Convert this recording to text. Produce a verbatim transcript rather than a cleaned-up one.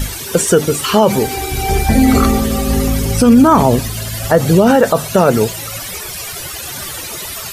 قصة أصحابه، صنعوا أدوار أبطاله.